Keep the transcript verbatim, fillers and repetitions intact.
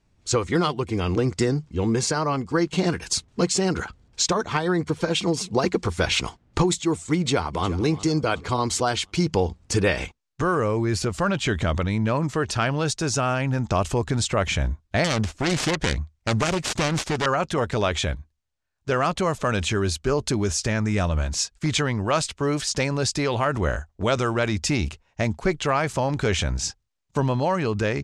So if you're not looking on LinkedIn, you'll miss out on great candidates like Sandra. Start hiring professionals like a professional. Post your free job on linkedin dot com slash people today. Burrow is a furniture company known for timeless design and thoughtful construction and free shipping. And that extends to their outdoor collection. Their outdoor furniture is built to withstand the elements, featuring rust-proof stainless steel hardware, weather-ready teak, and quick-dry foam cushions. For Memorial Day,